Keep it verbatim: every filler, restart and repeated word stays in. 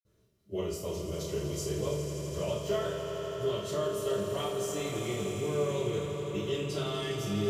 What does Thousand Mestre? We say, well, draw a chart. Draw a chart, start prophecy, the beginning of the world, with the end times, and the